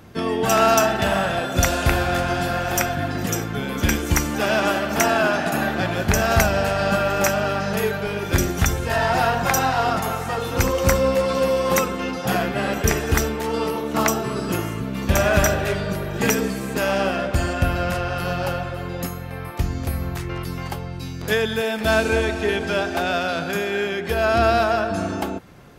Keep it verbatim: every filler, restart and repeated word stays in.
المركب أهجان